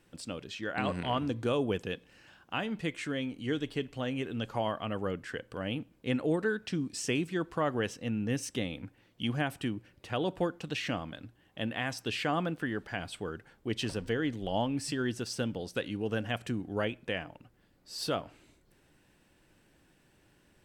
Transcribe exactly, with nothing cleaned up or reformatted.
notice. You're out mm-hmm. on the go with it. I'm picturing you're the kid playing it in the car on a road trip, right? In order to save your progress in this game, you have to teleport to the shaman and ask the shaman for your password, which is a very long series of symbols that you will then have to write down. So,